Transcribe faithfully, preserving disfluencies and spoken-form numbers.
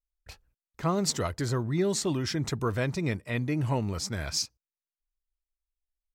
Construct is a real solution to preventing and ending homelessness.